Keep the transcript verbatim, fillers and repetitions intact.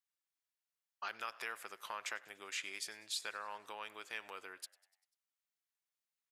I'm not there for the contract negotiations that are ongoing with him, whether it's